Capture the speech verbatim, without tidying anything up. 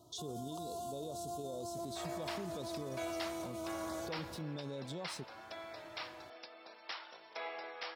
Chez O'Neill, d'ailleurs c'était, euh, c'était super cool parce que en tant que team manager, c'est